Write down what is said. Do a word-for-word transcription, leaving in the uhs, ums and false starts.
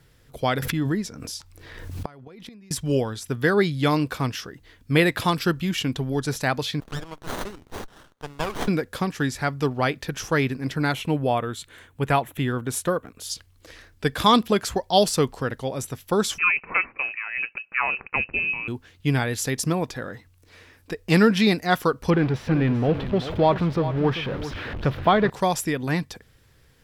quite a few reasons. By waging these wars, the very young country made a contribution towards establishing freedom of the sea. The notion that countries have the right to trade in international waters without fear of disturbance. The conflicts were also critical as the first United States military. The energy and effort put into sending multiple squadrons of warships to fight across the Atlantic